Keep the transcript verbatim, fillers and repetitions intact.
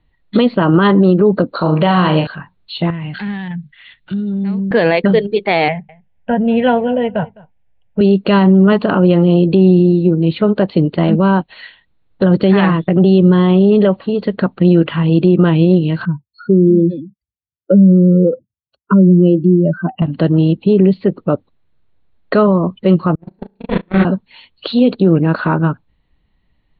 ไม่สามารถมีลูกกับเขาได้อะค่ะใช่อ่ค่ะาอืแล้วเกิดอะไรม ขึ้นพี่แต่ตอนนี้เราก็เลยแบบคุยกันว่าจะเอายังไงดีอยู่ในช่วงตัดสินใจอืมว่าเราจะหย่ากัค่ะนดีไหมแล้วพี่จะกลับมาอยู่ไทยดีไหมอย่างเงี้ยค่ะคืออืมเออเอายังไงดีอะค่ะแอมตอนนี้พี่รู้สึกแบบก็เป็นความรู้สึกที่แบบว่าเครียดอยู่นะคะแบบ